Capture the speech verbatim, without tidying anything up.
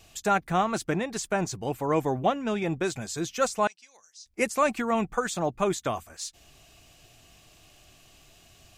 Stamps dot com has been indispensable for over one million businesses just like yours. It's like your own personal post office.